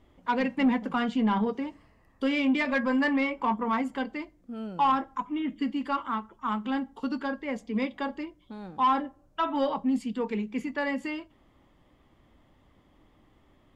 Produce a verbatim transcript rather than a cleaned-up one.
अगर इतने महत्वाकांक्षी ना होते तो ये इंडिया गठबंधन में कॉम्प्रोमाइज करते और अपनी स्थिति का आक, आकलन खुद करते, एस्टिमेट करते और तब वो अपनी सीटों के लिए किसी तरह से